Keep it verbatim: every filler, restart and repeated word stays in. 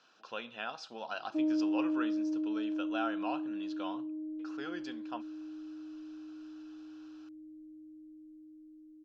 clean house? Well, I, I think there's a lot of reasons to believe that Lauri Markkanen is gone. It clearly didn't come